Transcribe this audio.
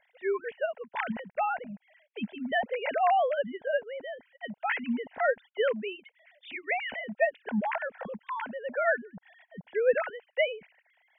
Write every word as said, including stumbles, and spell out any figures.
threw herself upon his body, thinking nothing at all of his ugliness, and finding his heart still beat, she ran and fetched some water from a pond in the garden, and threw it on his face.